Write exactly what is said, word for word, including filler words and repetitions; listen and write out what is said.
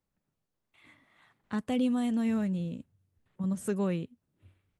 当たり前のようにものすごい